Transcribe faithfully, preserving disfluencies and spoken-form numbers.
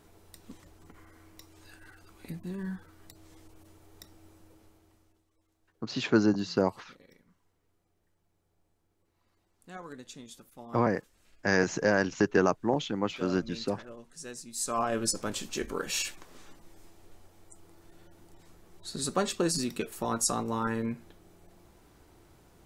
There, the way there. Comme si je faisais du surf. Okay. Now we're gonna change the font. Ouais. Elle, elle c'était la planche et moi je the faisais du surf. Because as you saw, it was a bunch of gibberish. So there's a bunch of places you get fonts online.